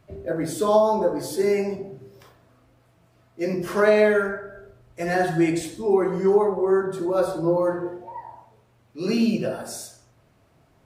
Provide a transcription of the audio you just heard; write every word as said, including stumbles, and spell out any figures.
every song that we sing, in prayer, and as we explore your word to us, Lord, lead us.